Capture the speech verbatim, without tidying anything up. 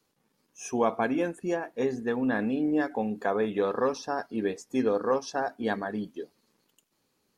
Su apariencia es de una niña con cabello rosa y vestido rosa y amarillo.